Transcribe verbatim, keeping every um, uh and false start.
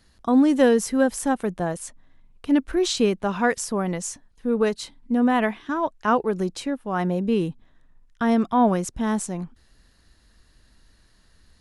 Only those who have suffered thus can appreciate the heart-soreness through which, no matter how outwardly cheerful I may be, I am always passing.